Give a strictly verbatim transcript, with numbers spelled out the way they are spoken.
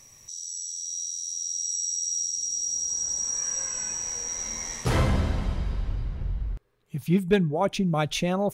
If you've been watching my channel